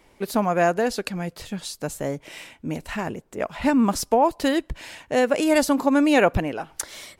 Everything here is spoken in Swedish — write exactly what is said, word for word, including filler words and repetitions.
Lite sommarväder så kan man ju trösta sig med ett härligt ja, hemmaspa typ. Eh, vad är det som kommer mer då, Pernilla?